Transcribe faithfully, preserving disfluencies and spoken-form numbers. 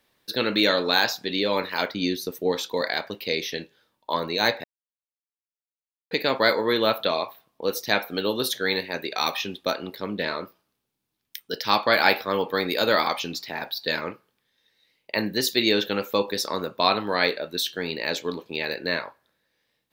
This is going to be our last video on how to use the Fourscore application on the iPad. Pick up right where we left off. Let's tap the middle of the screen and have the options button come down. The top right icon will bring the other options tabs down. And this video is going to focus on the bottom right of the screen as we're looking at it now.